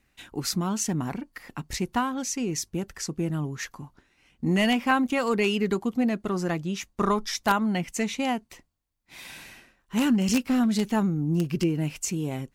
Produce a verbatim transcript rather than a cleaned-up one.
Usmál se Mark a přitáhl si ji zpět k sobě na lůžko. Nenechám tě odejít, dokud mi neprozradíš, proč tam nechceš jet. A já neříkám, že tam nikdy nechci jet.